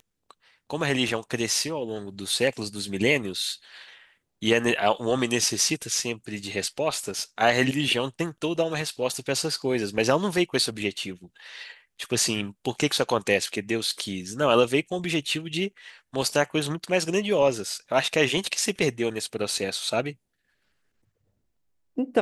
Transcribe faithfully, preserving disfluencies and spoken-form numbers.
como a religião cresceu ao longo dos séculos, dos milênios, e a ne- a- o homem necessita sempre de respostas, a religião tentou dar uma resposta para essas coisas, mas ela não veio com esse objetivo. Tipo assim, por que que isso acontece? Porque Deus quis. Não, ela veio com o objetivo de mostrar coisas muito mais grandiosas. Eu acho que é a gente que se perdeu nesse processo, sabe?